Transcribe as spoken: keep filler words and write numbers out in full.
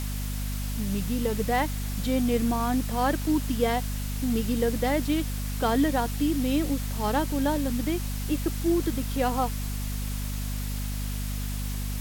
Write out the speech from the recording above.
मिगी लगदा ऐ जे निर्माण थाह्‌र भूतिया ऐ। मिगी लगदा ऐ जे कल्ल राती में उस थाह्‌रा कोला लंघदे इक भूत दिक्खेआ हा।